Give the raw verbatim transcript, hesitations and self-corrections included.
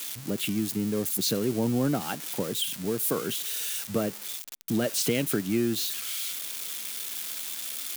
let you use the indoor facility when we're not. Of course, we're first. But let Stanford use